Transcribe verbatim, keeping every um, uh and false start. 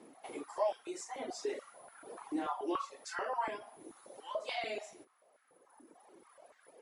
and you crawl, be a sandwich there. Now, I want you to turn around, walk your ass,